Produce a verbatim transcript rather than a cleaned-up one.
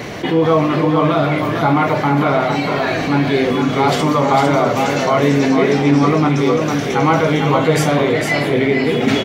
ఎక్కువగా ఉండటం వల్ల టమాటా పంట మనకి రాష్ట్రంలో బాగా పాడైందండి. దీనివల్ల మనకి టమాటా రేటు ఒకేసారి పెరిగింది.